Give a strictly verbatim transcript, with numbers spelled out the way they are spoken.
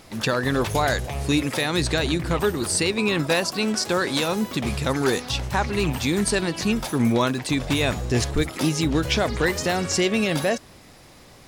Jargon required. Fleet and Family's got you covered with saving and investing. Start young to become rich. Happening June seventeenth from one to two p.m. This quick, easy workshop breaks down saving and investing